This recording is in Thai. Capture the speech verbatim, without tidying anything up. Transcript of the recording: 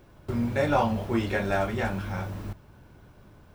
คุณได้ลองคุยกันแล้วหรือยังครับ